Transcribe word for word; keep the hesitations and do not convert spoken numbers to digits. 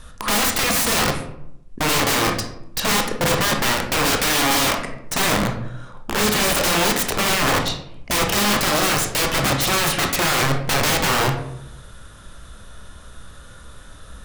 Crusty Seth mentioned top developer in the Aramaic tongue, which is a mixed language and came to use after the Jews' return in Hebrew.